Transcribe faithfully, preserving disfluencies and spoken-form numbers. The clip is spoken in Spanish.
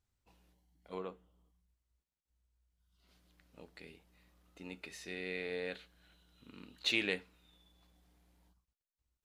Euro. Ok. Tiene que ser mm, Chile.